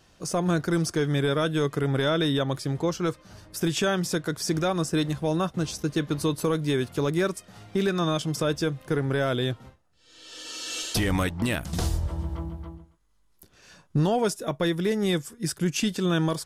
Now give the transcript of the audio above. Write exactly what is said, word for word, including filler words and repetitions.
Самое крымское в мире радио, Крым Реалии, я Максим Кошелев. Встречаемся, как всегда, на средних волнах на частоте пятьсот сорок девять килогерц или на нашем сайте Крым Реалии. Тема дня. Новость о появлении в исключительной морской